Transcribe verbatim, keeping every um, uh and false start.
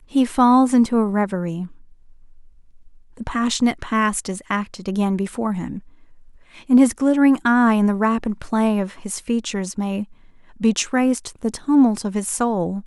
He falls into a reverie. The passionate past is acted again before him, and his glittering eye and the rapid play of his features may be traced the tumult of his soul.